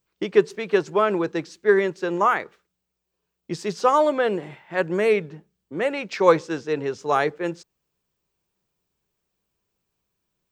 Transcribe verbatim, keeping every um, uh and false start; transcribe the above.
He could speak as one with experience in life. You see, Solomon had made many choices in his life, and